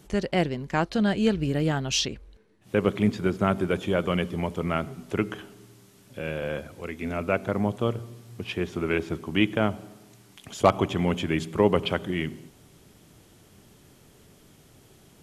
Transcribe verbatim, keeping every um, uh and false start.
ter Ervin Katona i Elvira Janoši. Treba klinci da znate da ću ja donijeti motor na trg, e, original Dakar motor od šesto devedeset kubika. Svako će moći da isproba, čak i